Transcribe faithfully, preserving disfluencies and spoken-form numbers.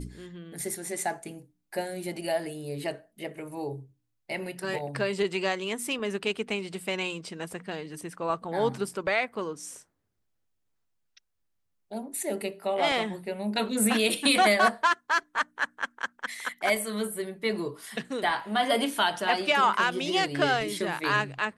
Não Uhum. sei se você sabe, tem canja de galinha. Já, já provou? É muito Can- bom. Canja de galinha, sim, mas o que que tem de diferente nessa canja? Vocês colocam Não, outros tubérculos? eu não sei o que que coloca, É. porque eu nunca cozinhei ela. Essa você me pegou. Tá, mas é de fato, É porque, aí ó, tem a canja de minha galinha. Deixa eu canja, ver. a, a,